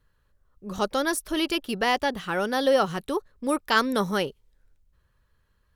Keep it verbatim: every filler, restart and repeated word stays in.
ঘটনাস্থলীতে কিবা এটা ধাৰণা লৈ অহাটো মোৰ কাম নহয়।